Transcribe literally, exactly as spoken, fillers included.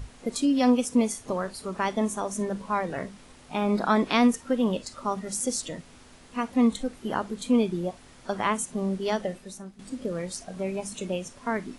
The two youngest Miss Thorpes were by themselves in the parlour, and on Anne's quitting it to call her sister, Catherine took the opportunity of asking the other for some particulars of their yesterday's party.